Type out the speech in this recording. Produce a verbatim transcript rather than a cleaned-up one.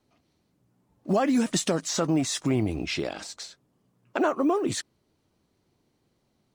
Why do you have to start suddenly screaming, she asks. I'm not remotely